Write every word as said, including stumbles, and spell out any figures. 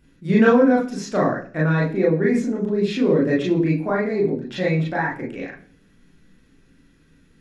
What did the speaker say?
You know enough to start, and I feel reasonably sure that you will be quite able to change back again.